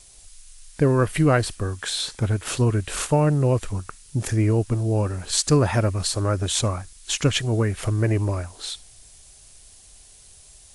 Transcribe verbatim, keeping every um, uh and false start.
There were a few icebergs that had floated far northward into the open water still ahead of us on either side, stretching away for many miles.